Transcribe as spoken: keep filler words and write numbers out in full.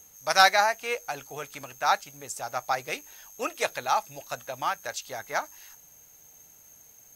बताया गया है कि अल्कोहल की मकदार जिनमें ज्यादा पाई गई उनके खिलाफ मुकदमा दर्ज किया गया।